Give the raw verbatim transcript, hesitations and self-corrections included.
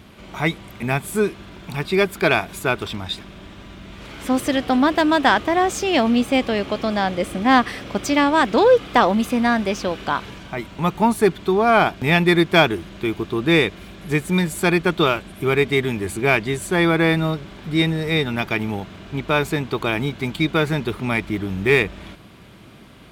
はい、夏はちがつからスタートしました。そうするとまだまだ新しいお店ということなんですが、こちらはどういったお店なんでしょうか。はい、まあ、コンセプトはネアンデルタールということで、絶滅されたとは言われているんですが、実際我々の ディーエヌエー の中にも にパーセント から にてんきゅうパーセント 含まれているんで、